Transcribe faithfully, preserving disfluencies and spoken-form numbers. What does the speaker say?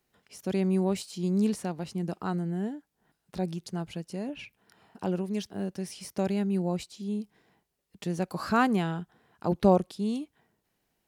Historia miłości Nilsa właśnie do Anny, tragiczna przecież, ale również to jest historia miłości czy zakochania autorki